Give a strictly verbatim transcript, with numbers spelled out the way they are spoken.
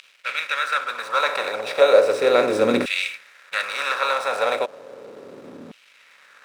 طب انت مثلا بالنسبه لك المشكله الاساسيه اللي عند الزمالك في ايه؟ يعني ايه اللي خلى مثلا الزمالك